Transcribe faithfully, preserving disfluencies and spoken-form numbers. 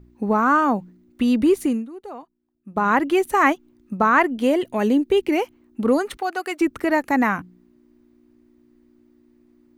ᱳᱣᱟᱣ! ᱯᱤ ᱵᱷᱤ ᱥᱤᱱᱫᱷᱩ ᱫᱚ ᱵᱟᱨ ᱜᱮᱥᱟᱭ ᱵᱟᱨ ᱜᱮᱞ ᱚᱞᱤᱢᱯᱤᱠ ᱨᱮ ᱵᱨᱳᱧᱡ ᱯᱚᱫᱚᱠᱼᱮ ᱡᱤᱛᱠᱟᱹᱨ ᱟᱠᱟᱱᱟ ᱾